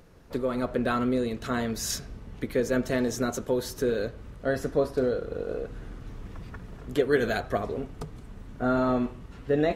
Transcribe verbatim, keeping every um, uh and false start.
They're going up and down a million times because M ten is not supposed to, or is supposed to uh, get rid of that problem. Um, the next